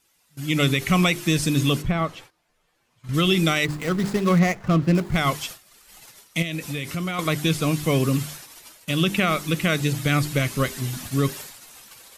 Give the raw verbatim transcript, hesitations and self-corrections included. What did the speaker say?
You know, they come like this in this little pouch. Really nice. Every single hat comes in a pouch, and they come out like this. Unfold them, and look how look how it just bounced back right real